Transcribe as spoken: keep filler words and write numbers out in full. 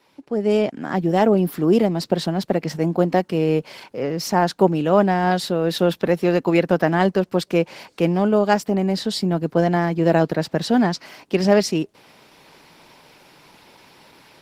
puede ayudar o influir en más personas para que se den cuenta que esas comilonas o esos precios de cubierto tan altos, pues que, que no lo gasten en eso, sino que puedan ayudar a otras personas. Quiero saber si